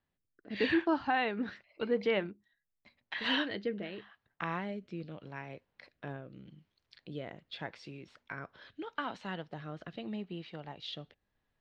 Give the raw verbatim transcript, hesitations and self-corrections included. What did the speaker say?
This is for home or the gym. This isn't a gym date. I do not like um yeah, tracksuits out not outside of the house. I think maybe if you're like shopping.